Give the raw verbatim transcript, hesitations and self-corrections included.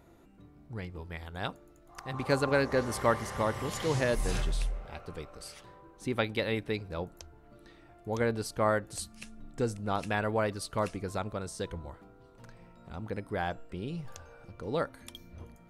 Rainbow Man out. And because I'm going to discard this card, let's go ahead and just activate this. See if I can get anything. Nope. We're going to discard. This does not matter what I discard because I'm going to Sycamore. And I'm going to grab me a Golurk.